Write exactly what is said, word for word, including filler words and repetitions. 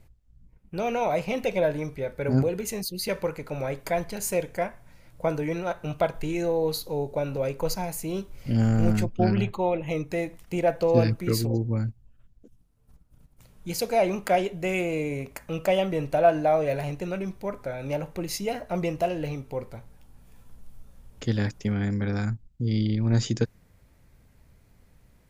No, no, hay gente que la limpia, pero ¿Mm? vuelve y se ensucia porque como hay canchas cerca, cuando hay una- un partido o cuando hay cosas así, Ah, mucho claro, público, la gente tira todo al se piso. preocupa. Y eso que hay un calle de un calle ambiental al lado y a la gente no le importa, ni a los policías ambientales les importa. Qué lástima, en verdad. Y una situación